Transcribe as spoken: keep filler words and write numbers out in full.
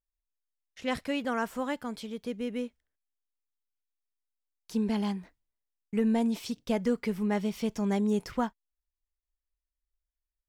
Je l'ai recueilli dans la forêt quand il était bébé. Kimbalan, le magnifique cadeau que vous m'avez fait ton ami et toi.